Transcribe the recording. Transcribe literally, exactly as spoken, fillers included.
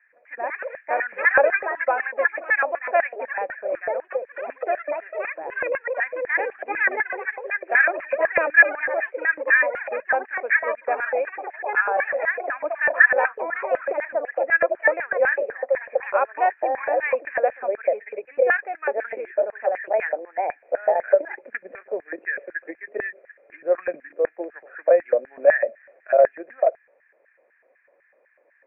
কারণ ভারত এবং বাংলাদেশের চমৎকার একটি ম্যাচ হয়ে গেল, কারণ এটাকে আমরা মনে করছিলাম যে দুর্দান্ত প্রতিযোগিতা হবে আর চমৎকার খেলা দুঃখজনক হলেও জানি আপনার কি মনে হয় এই খেলা সম্পর্কে বিতর্কের মাধ্যমে শেষ হলো খেলাটি কেমন? বিতর্ক হয়েছে, আসলে ক্রিকেটে এই ধরনের বিতর্ক সবসময় জন্ম নেয়, যদিও